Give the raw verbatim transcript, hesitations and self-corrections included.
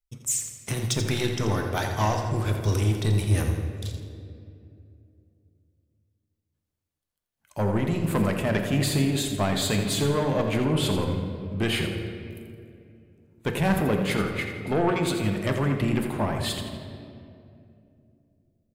and to be adored by all who have believed in him. A reading from the Catechesis by Saint Cyril of Jerusalem, Bishop. The Catholic Church glories in every deed of Christ.